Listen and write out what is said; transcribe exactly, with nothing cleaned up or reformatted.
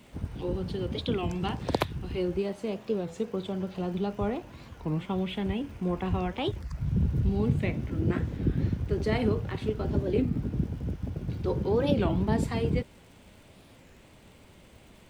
ও হচ্ছে যথেষ্ট লম্বা, হেলদি আছে, অ্যাক্টিভ আছে, প্রচণ্ড খেলাধুলা করে, কোনো সমস্যা নাই। মোটা হওয়াটাই মূল ফ্যাক্টর না। তো যাই হোক, আসল কথা বলি, তো ওর এই লম্বা সাইজের